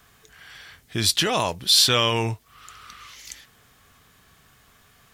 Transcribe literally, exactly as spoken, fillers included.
his job. So